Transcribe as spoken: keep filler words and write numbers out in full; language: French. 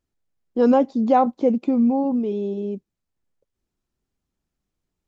Il y en a qui gardent quelques mots, mais